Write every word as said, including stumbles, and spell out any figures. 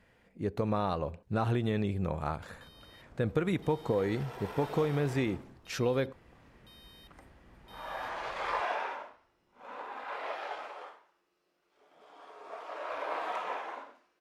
Je to málo na hlinených nohách. Ten prvý pokoj je pokoj medzi človekom.